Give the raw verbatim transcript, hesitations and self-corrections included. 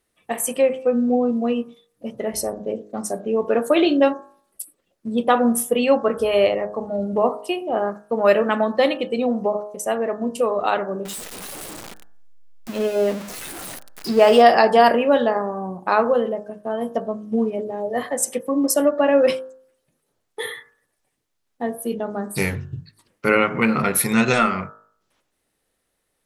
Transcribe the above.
Así que fue muy, muy estresante, cansativo, pero fue lindo. Y estaba un frío porque era como un bosque, ah, como era una montaña que tenía un bosque, ¿sabes? Era muchos árboles. Eh, y ahí a- allá arriba la agua de la cascada estaba muy helada, así que fuimos solo para ver, así nomás. Sí. Pero bueno, al final la,